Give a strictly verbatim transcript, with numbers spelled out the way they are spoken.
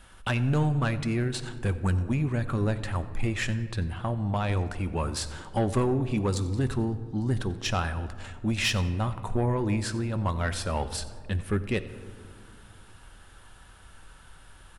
I know, my dears, that when we recollect how patient and how mild he was, although he was a little, little child, we shall not quarrel easily among ourselves, and forget